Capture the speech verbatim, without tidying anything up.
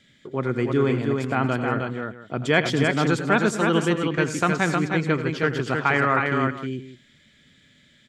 What are they what doing, are they doing and expound, and expound on, your on your objections. objections. And I'll just preface a little bit because sometimes we think of the church as a hierarchy.